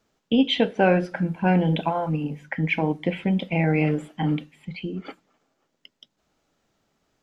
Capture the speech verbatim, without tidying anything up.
Each of those component armies controlled different areas and cities.